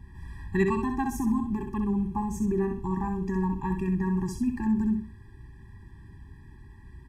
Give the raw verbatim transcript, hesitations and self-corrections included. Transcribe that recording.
Helikopter tersebut berpenumpang sembilan orang dalam agenda meresmikan ben